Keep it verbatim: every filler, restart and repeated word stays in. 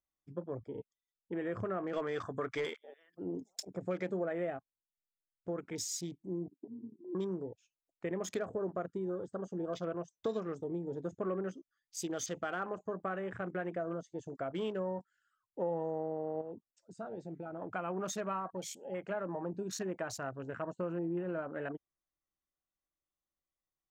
Tipo, porque, y me lo dijo un amigo, me dijo, porque, mm, que fue el que tuvo la idea, porque si mm, domingos tenemos que ir a jugar un partido, estamos obligados a vernos todos los domingos. Entonces, por lo menos, si nos separamos por pareja, en plan, y cada uno sigue su camino, o, ¿sabes? En plan, o cada uno se va, pues, eh, claro, el momento de irse de casa, pues dejamos todos de vivir en la, en la